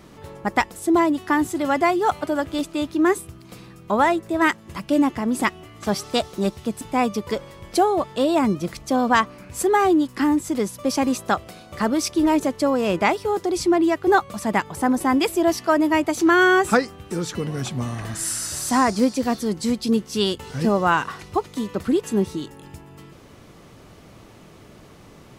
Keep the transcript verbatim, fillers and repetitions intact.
また住まいに関する話題をお届けしていきます。お相手は竹中美沙、そして熱血体塾超ええやん塾長は住まいに関するスペシャリスト、株式会社超え代表取締役の長田治さんです。よろしくお願いいたします。はい、よろしくお願いします。さあじゅういちがつじゅういちにち、はい、今日はポッキーとプリッツの日。